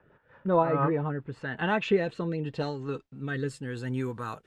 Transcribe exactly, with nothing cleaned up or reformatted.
No, I agree one hundred percent. And actually, I have something to tell the, my listeners and you about.